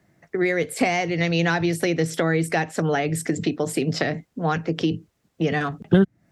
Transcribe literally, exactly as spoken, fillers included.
rear its head. And I mean, obviously the story's got some legs because people seem to want to keep, you know,